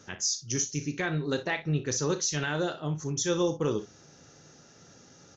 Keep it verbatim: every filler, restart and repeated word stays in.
justificant la tècnica seleccionada en funció del producte.